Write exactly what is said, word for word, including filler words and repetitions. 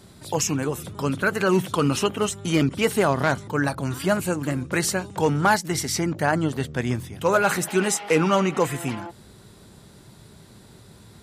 o su negocio. Contrate la luz con nosotros y empiece a ahorrar con la confianza de una empresa con más de sesenta años de experiencia. Todas las gestiones en una única oficina.